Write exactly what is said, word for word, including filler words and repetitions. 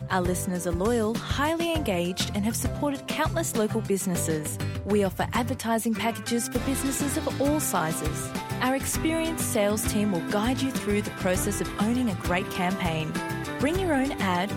Our listeners are loyal, highly engaged and have supported countless local businesses. We offer advertising packages for businesses of all sizes. Our experienced sales team will guide you through the process of owning a great campaign. Bring your own ad